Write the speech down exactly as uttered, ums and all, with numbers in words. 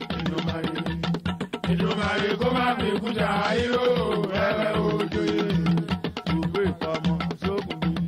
Èdùmàrè Èdùmàrè kó má fi kújà ayé o ẹ̀rẹ̀ òjò yìí gbogbo ìpamọ́ sókùn mi.